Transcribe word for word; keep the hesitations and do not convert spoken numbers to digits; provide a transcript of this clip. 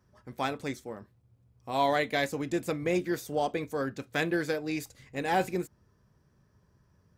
and find a place for him. Alright guys, so we did some major swapping for our defenders at least, and as you can see,